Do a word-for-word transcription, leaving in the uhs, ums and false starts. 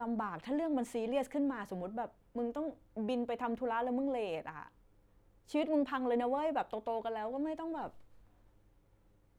ลำบากถ้าเรื่องมันซีเรียสขึ้นมาสมมติแบบมึงต้องบินไปทำธุระแล้วมึงเลทอะชีวิตมึงพังเลยนะเว้ยแบบโตๆกันแล้วก็ไม่ต้องแบบ